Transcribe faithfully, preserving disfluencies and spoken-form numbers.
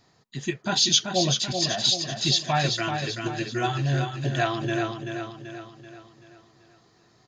If it passes quality test, it is firebranded with the Grana Padano.